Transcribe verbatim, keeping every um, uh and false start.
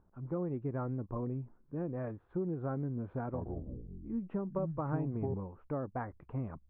I'm going to get on the pony. Then, as soon as I'm in the saddle, you jump up behind me and we'll start back to camp.